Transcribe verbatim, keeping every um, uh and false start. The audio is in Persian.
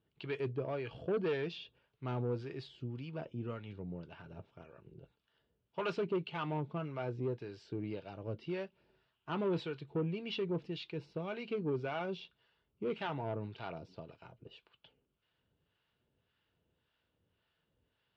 که به ادعای خودش مواضع سوری و ایرانی رو مورد هدف قرار میداد. خلاصه که کماکان وضعیت سوریه قرقاتیه، اما به صورت کلی میشه گفتش که سالی که گذشت یکم آرومتر از سال قبلش بود.